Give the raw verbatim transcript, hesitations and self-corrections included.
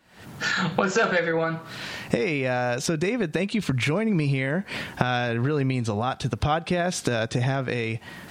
What's up, everyone? Hey, uh, so David, thank you for joining me here. Uh, it really means a lot to the podcast uh, to have a